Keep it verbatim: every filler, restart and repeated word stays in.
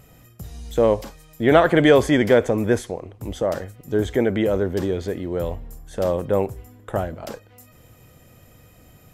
So you're not gonna be able to see the guts on this one. I'm sorry. There's gonna be other videos that you will, so don't cry about it.